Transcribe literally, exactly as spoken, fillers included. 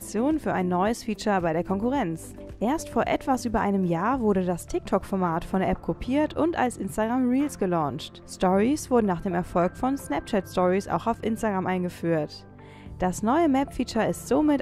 Inspiration für ein neues Feature bei der Konkurrenz. Erst vor etwas über einem Jahr wurde das TikTok-Format von der App kopiert und als Instagram Reels gelauncht. Stories wurden nach dem Erfolg von Snapchat Stories auch auf Instagram eingeführt. Das neue Map-Feature ist somit